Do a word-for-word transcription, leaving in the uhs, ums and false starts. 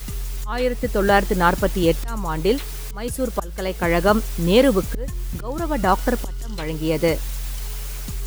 ஆயிரத்தி தொள்ளாயிரத்தி நாற்பத்தி எட்டாம் ஆண்டில் மைசூர் பல்கலைக்கழகம் நேருவுக்கு கௌரவ டாக்டர் பட்டம் வழங்கியது.